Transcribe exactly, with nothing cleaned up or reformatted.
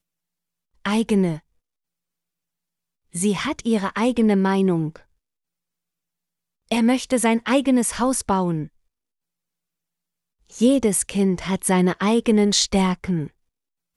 Eigene. Sie hat ihre eigene Meinung. Er möchte sein eigenes Haus bauen. Jedes Kind hat seine eigenen Stärken.